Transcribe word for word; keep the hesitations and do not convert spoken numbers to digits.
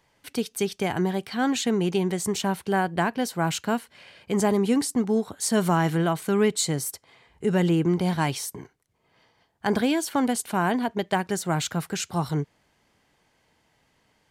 beschäftigt sich der amerikanische Medienwissenschaftler Douglas Rushkoff in seinem jüngsten Buch Survival of the Richest – Überleben der Reichsten. Andreas von Westphalen hat mit Douglas Rushkoff gesprochen.